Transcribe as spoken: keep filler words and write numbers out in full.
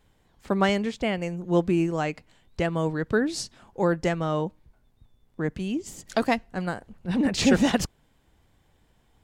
from my understanding, will be like demo rippers or demo rippies. Okay. I'm not, I'm not sure if that's